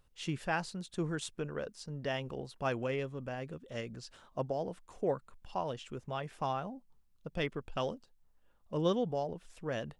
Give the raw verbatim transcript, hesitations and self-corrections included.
She fastens to her spinnerets and dangles, by way of a bag of eggs, a ball of cork polished with my file, a paper pellet, a little ball of thread,